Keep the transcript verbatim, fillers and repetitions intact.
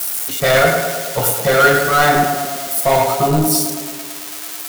share of peregrine falcons